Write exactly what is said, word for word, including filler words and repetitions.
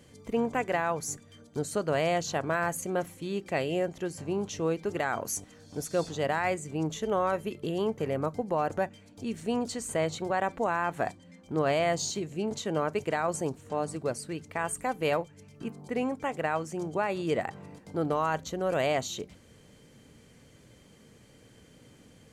trinta graus. No sudoeste, a máxima fica entre os vinte e oito graus. Nos Campos Gerais, vinte e nove em Telêmaco Borba e vinte e sete em Guarapuava. No oeste, vinte e nove graus em Foz do Iguaçu e Cascavel e trinta graus em Guaíra. No norte e noroeste,